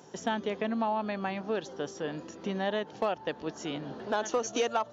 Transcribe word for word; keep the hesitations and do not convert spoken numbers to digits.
Interesant e că numai oameni mai în vârstă sunt, tineret foarte puțin. N-ați fost ieri la